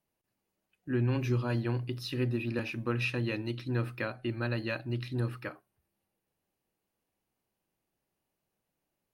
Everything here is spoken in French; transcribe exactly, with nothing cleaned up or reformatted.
Le nom du raïon est tiré des villages Bolchaïa Neklinovka et Malaya Neklinovka.